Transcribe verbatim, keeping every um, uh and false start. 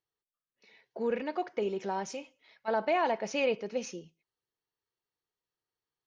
Kurna kokteiliklaasi, vala peale gaseeritud vesi.